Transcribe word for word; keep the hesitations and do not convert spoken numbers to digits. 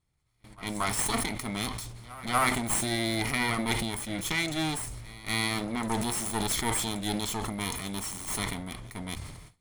in my second commit, now I can see, hey, I'm making a few changes, and remember, this is the description, the initial commit, and this is the second commit.